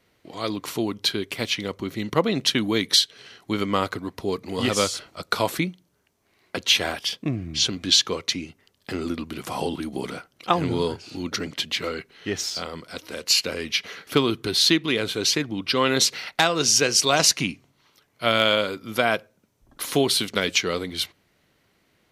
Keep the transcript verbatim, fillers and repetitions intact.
I look forward to catching up with him probably in two weeks with a market report, and we'll yes. have a, a coffee, a chat, mm. some biscotti, and a little bit of holy water. Oh, and nice. we'll we'll drink to Joe yes. um, at that stage. Philippa Sibley, as I said, will join us. Alice Zaslavsky, uh, that force of nature, I think, is